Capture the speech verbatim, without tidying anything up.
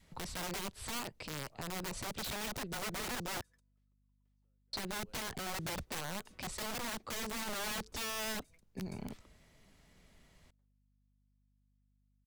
questa ragazza che aveva semplicemente bisogno della sua vita e libertà, che sembra una cosa molto mh,